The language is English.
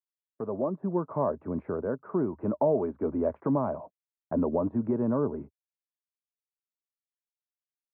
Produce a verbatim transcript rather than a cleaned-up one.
For the ones who work hard to ensure their crew can always go the extra mile, and the ones who get in early